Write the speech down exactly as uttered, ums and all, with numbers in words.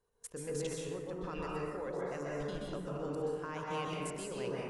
The mistress looked upon this course as a piece of the Most High hand and stealing,